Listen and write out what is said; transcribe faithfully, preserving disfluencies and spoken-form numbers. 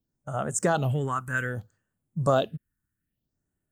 Uh, it's gotten a whole lot better, but